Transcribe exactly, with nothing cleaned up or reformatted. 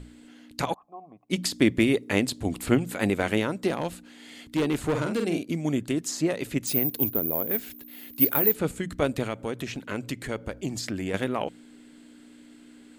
Taucht nun mit X B B eins Punkt fünf eine Variante auf, die eine vorhandene Immunität sehr effizient unterläuft, die alle verfügbaren therapeutischen Antikörper ins Leere laufen